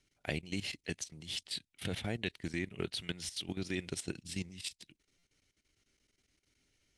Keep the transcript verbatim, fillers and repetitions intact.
eigentlich als nicht verfeindet gesehen oder zumindest so gesehen, dass sie nicht